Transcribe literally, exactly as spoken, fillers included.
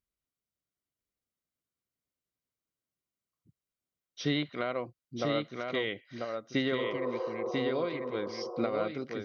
Sí, claro. La verdad es que sí llegó por mi cuerpo y pues la verdad el que